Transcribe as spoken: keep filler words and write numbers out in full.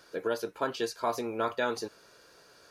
aggressive punches causing knockdowns. And